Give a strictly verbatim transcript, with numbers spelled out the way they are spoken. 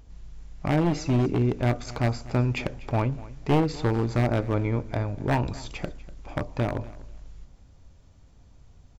I C A Alps Custom Checkpoint, De Souza Avenue and Wang's Check Hotel.